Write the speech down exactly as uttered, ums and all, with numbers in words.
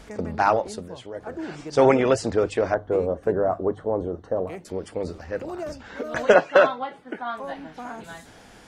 the balance of this record. So when you listen to it, you'll have to uh, figure out which ones are the taillights and which ones are the headlights. Which song, what's the song that